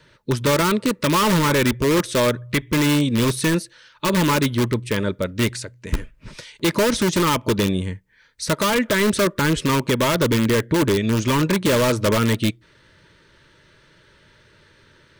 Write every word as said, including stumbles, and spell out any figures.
उस दौरान के तमाम हमारे रिपोर्ट्स और टिप्पणी न्यूसेंस अब हमारे यूट्यूब चैनल पर देख सकते हैं। एक और सूचना आपको देनी है, सकाल टाइम्स और टाइम्स नाउ के बाद अब इंडिया टुडे न्यूज लॉन्ड्री की आवाज दबाने की